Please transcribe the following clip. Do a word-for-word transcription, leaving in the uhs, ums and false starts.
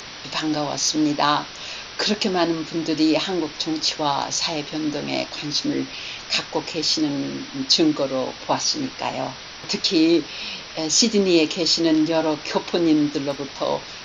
반가웠습니다. 그렇게 많은 분들이 한국 정치와 사회 변동에 관심을 갖고 계시는 증거로 보았으니까요. 특히 시드니에 계시는 여러 교포님들로부터